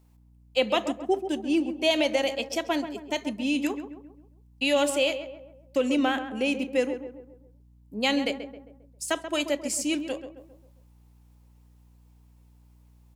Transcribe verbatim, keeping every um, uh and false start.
e batu kuptuɗigu temedere e capanɗe tati biijo I O C to Lima leydi Peru ñande sappo e tati silto